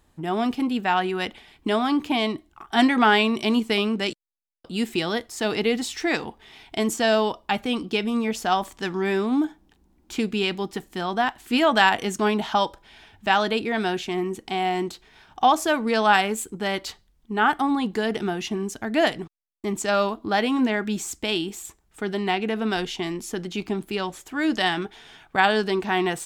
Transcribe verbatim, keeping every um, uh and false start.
No one can devalue it. No one can undermine anything that you feel it. So it is true. And so I think giving yourself the room to be able to feel that, feel that is going to help validate your emotions, and also realize that not only good emotions are good. And so letting there be space for the negative emotions so that you can feel through them rather than kind of